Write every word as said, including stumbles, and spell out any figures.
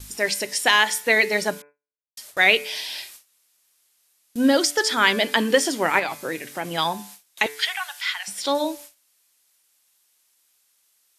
there's success, there, there's a, right? Most of the time, and, and this is where I operated from, y'all, I put it on a pedestal